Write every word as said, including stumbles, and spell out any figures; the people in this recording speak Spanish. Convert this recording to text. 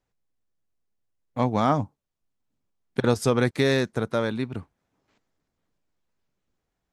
Oh, wow. Pero ¿sobre qué trataba el libro?